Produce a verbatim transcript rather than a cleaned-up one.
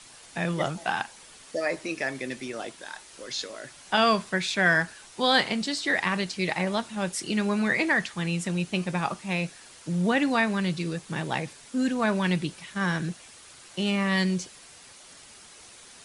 I love that. So I think I'm gonna be like that for sure. Oh, for sure. Well, and just your attitude. I love how it's, you know, when we're in our twenties and we think about, okay, what do I want to do with my life? Who do I want to become? And